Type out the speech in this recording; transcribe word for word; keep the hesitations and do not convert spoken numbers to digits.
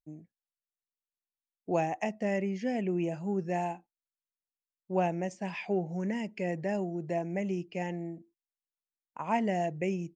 وأتى رجال يهوذا ومسحوا هناك داود ملكا على بيت